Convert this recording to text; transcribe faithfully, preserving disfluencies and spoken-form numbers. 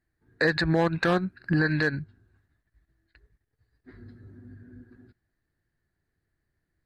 Edmonton, London.